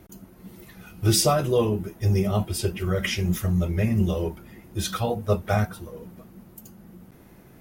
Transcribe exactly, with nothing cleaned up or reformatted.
The side lobe in the opposite direction from the main lobe is called the back lobe.